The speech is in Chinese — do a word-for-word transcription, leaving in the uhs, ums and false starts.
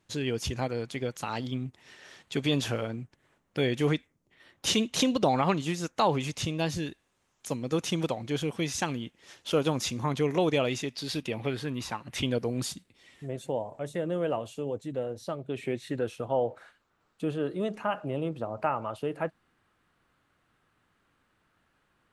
是有其他的这个杂音，就变成对就会听听不懂，然后你就是倒回去听，但是怎么都听不懂，就是会像你说的这种情况，就漏掉了一些知识点或者是你想听的东西。没错，而且那位老师，我记得上个学期的时候，就是因为他年龄比较大嘛，所以他